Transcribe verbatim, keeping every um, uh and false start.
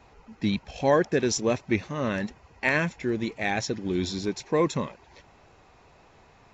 the part that is left behind after the acid loses its proton.